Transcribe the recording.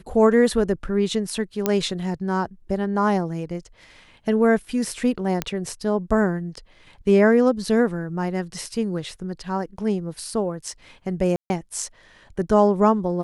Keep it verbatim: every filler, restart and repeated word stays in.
quarters where the Parisian circulation had not been annihilated, and where a few street lanterns still burned, the aerial observer might have distinguished the metallic gleam of swords and bayonets, the dull rumble